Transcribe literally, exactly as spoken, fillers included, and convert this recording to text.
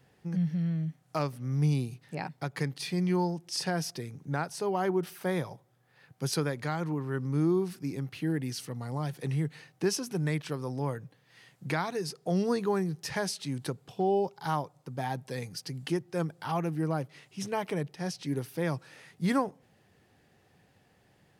mm-hmm. of me. Yeah. A continual testing, not so I would fail, but so that God would remove the impurities from my life. And here, this is the nature of the Lord. God is only going to test you to pull out the bad things, to get them out of your life. He's not going to test you to fail. You don't,